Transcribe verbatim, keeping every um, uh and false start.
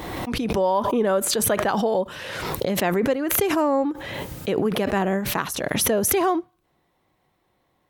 people, you know, it's just like that whole, if everybody would stay home, it would get better faster. So stay home.